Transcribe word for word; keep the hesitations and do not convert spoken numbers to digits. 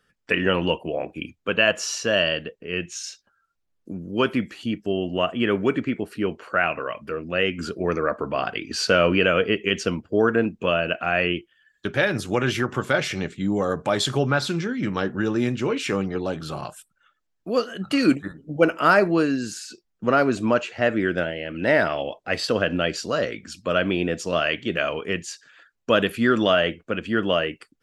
that you're going to look wonky. But that said, it's what do people, you know, what do people feel prouder of, their legs or their upper body? So, you know, it, it's important, but I... Depends. What is your profession? If you are a bicycle messenger, you might really enjoy showing your legs off. Well, dude, when I was... When I was much heavier than I am now, I still had nice legs. But I mean, it's like, you know, it's, but if you're like, but if you're like